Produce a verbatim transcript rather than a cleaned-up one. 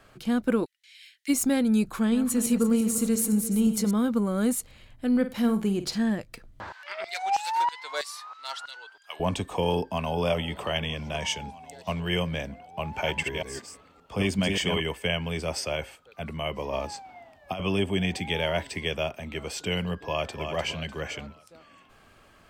capital. This man in Ukraine says he believes citizens need to mobilise and repel the attack. I want to call on all our Ukrainian nation, on real men, on patriots. Please make sure your families are safe and mobilise. I believe we need to get our act together and give a stern reply to the Russian aggression.